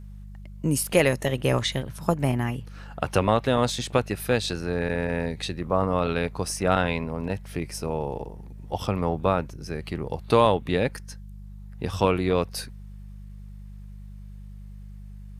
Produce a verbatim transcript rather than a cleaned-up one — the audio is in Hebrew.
נזכה ליותר רגעי אושר, לפחות בעיניי. את אמרת לי ממש משפט יפה, שזה כשדיברנו על כוס יין, או נטפליקס, או אוכל מעובד, זה כאילו אותו האובייקט יכול להיות